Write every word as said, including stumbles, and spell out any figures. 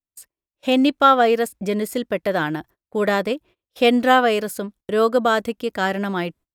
Henipavirus ജനുസ്സിൽപ്പെട്ടതാണ് കൂടാതെ Hendra വൈറസും രോഗബാധയ്ക്ക് കാരണമായിട്ടുണ്ട്.